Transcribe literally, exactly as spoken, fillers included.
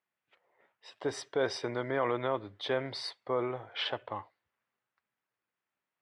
Cette espèce est nommée en l'honneur de James Paul Chapin.